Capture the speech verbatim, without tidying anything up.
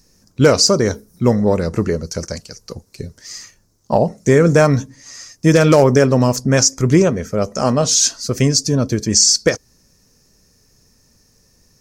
lösa det långvariga problemet helt enkelt. Och ja, det är väl den, det är den lagdel de har haft mest problem med, för att annars så finns det ju naturligtvis spets.